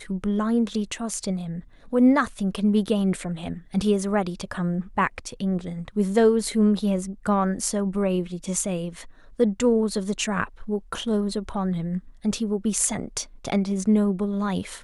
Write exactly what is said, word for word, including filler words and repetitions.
who blindly trust in him when nothing can be gained from him, and he is ready to come back to England with those whom he has gone so bravely to save. The doors of the trap will close upon him, and he will be sent to end his noble life